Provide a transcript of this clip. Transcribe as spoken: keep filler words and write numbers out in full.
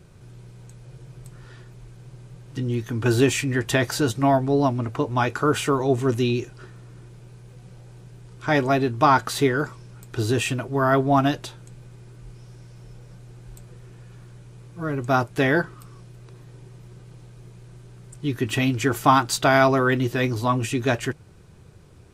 Then you can position your text as normal. I'm going to put my cursor over the highlighted box here, position it where I want it, right about there. You could change your font style or anything as long as you got your